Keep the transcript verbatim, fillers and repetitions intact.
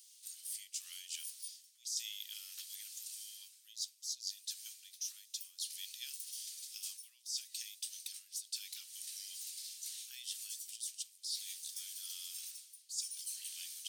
for future Asia. We see uh, that we're going to put more resources into building trade ties with India. Uh, we're also keen to encourage the take-up of more Asian languages, which obviously include uh, subcontinent languages.